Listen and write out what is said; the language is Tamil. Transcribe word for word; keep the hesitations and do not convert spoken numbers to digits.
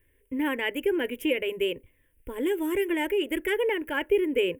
நான் அதிக மகிழ்ச்சி அடைந்தேன். பல வாரங்களாக இதற்காக நான் காத்திருந்தேன்.